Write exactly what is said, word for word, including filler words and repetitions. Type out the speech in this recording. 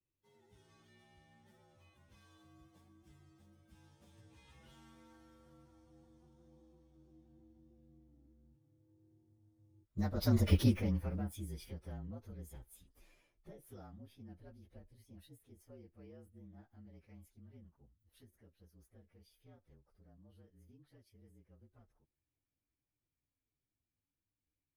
Na początek kilka informacji ze świata motoryzacji. Tesla musi naprawić praktycznie wszystkie swoje pojazdy na amerykańskim rynku. Wszystko przez usterkę świateł, która może zwiększać ryzyko wypadku.